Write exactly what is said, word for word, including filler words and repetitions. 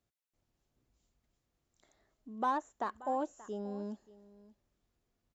баста осень